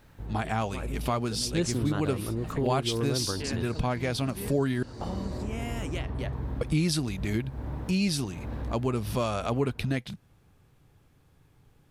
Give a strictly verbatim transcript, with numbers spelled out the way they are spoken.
my alley. If I was, like, if we would have watched this and did a podcast on it four years. Oh yeah, yeah, yeah. Easily, dude. Easily, I would have. Uh, I would have connected.